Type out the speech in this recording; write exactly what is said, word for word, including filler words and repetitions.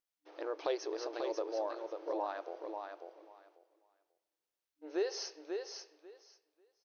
and replace it with something a little bit more reliable. Reliable. This, this, this.